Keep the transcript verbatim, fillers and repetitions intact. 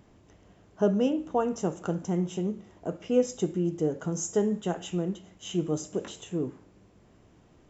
Her main point of contention appears to be the constant judgement she was put through